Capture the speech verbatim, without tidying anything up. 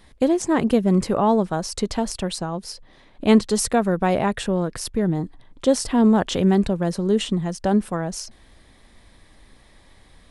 It is not given to all of us to test ourselves and discover by actual experiment just how much a mental resolution has done for us.